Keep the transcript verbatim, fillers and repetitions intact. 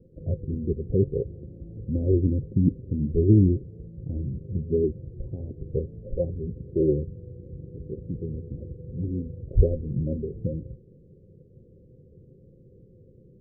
After we get the purple, now we're going to see some blue on the very top of quadrant four. That's what people are looking at. Weird quadrant number thing.